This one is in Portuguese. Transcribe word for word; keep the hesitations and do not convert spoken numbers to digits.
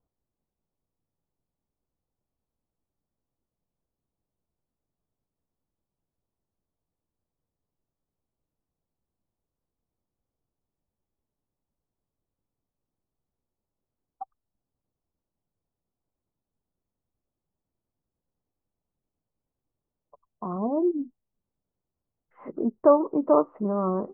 Ah, então, então assim, ó.